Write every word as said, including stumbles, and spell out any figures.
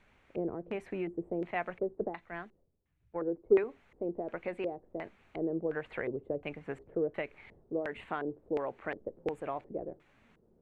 In our case, we use the same fabric as the background. Border two, same fabric as the accent, and then border three, which I think is this terrific, large, fun floral print that pulls it all together.